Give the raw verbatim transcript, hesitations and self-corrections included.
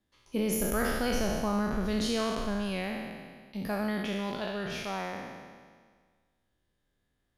It is the birthplace of former Provincial Premier and Governor-General Edward Schreyer.